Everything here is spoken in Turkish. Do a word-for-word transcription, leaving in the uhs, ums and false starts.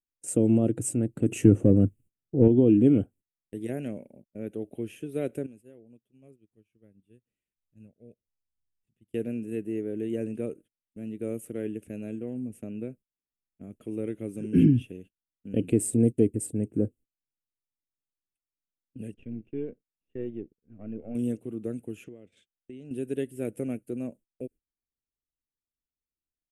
Savunma arkasına kaçıyor falan. O gol değil mi? E Yani o- evet o koşu zaten mesela unutulmaz bir koşu bence. Hani o Spiker'in dediği böyle yani Gal bence Galatasaraylı Fenerli olmasan da akılları kazınmış bir şey. E, Hmm. kesinlikle kesinlikle. Ne çünkü şey gibi hani Onyekuru'dan koşu var deyince direkt zaten aklına o